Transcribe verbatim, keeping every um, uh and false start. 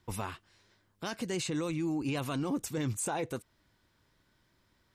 טובה. רק כדי שלא יהיו אי הבנות ואמצא את...